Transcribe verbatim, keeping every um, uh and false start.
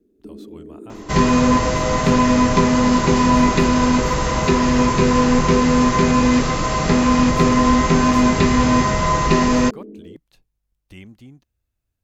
aus Römer acht. Gott liebt, dem dient